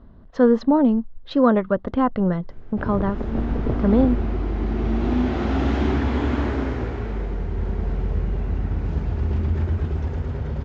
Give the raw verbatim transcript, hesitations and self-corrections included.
So this morning, she wondered what the tapping meant and called out, "Come in."